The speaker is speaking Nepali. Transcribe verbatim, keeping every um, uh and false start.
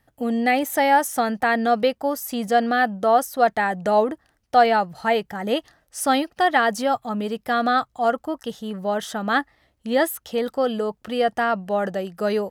उन्नाइस सय सन्तानब्बेको सिजनमा दसवटा दौड तय भएकाले संयुक्त राज्य अमेरिकामा अर्को केही वर्षमा यस खेलको लोकप्रियता बढ्दै गयो।